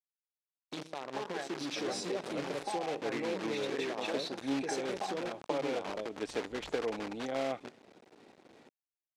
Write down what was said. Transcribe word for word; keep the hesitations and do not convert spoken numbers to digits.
Il farmaco subisce sia filtrazione non che secrezione fără de servește România